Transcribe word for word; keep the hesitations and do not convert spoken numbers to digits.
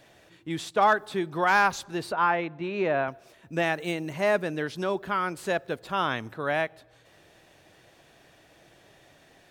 you start to grasp this idea that in heaven there's no concept of time, correct?